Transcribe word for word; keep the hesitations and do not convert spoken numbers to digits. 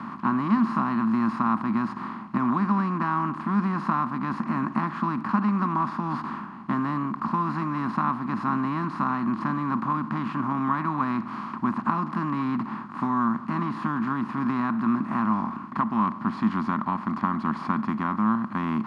on the inside of the esophagus and wiggling down through the esophagus and actually cutting the muscles and then closing the esophagus on the inside and sending the patient home right away without the need for any surgery through the abdomen at all. A couple of procedures that oftentimes are said together, a